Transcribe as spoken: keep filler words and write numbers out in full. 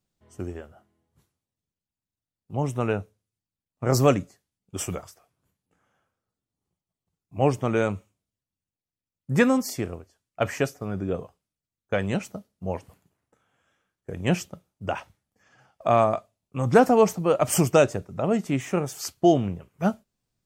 суверена. Можно ли развалить государство? Можно ли денонсировать общественный договор? Конечно, можно. Конечно, да. А, но для того, чтобы обсуждать это, давайте еще раз вспомним, да,